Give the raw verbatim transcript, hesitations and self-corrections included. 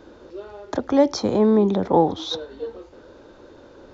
проклятие эмили роуз